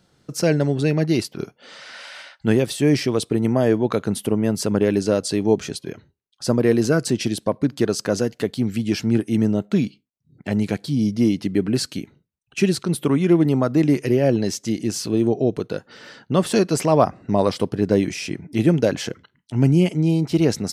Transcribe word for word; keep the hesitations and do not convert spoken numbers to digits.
социальному взаимодействию. Но я все еще воспринимаю его как инструмент самореализации в обществе. Самореализации через попытки рассказать, каким видишь мир именно ты, а не какие идеи тебе близки. Через конструирование модели реальности из своего опыта. Но все это слова, мало что предающие. Идем дальше. Мне не интересно